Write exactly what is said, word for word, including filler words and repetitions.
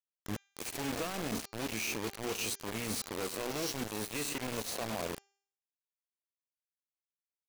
Фундамент будущего творчества Минского заложен был здесь, именно в Самаре.